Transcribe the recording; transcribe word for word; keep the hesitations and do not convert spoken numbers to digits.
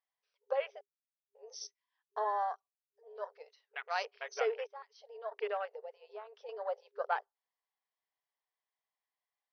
both of things are not good, no, right? Exactly. So it's actually not good either, whether you're yanking or whether you've got that